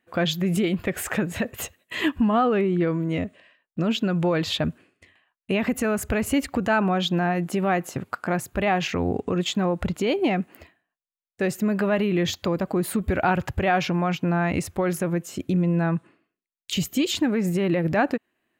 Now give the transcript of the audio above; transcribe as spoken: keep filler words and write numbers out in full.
каждый день, так сказать. Мало ее мне, нужно больше. Я хотела спросить, куда можно девать как раз пряжу ручного прядения. То есть мы говорили, что такую супер-арт пряжу можно использовать именно частично в изделиях, да?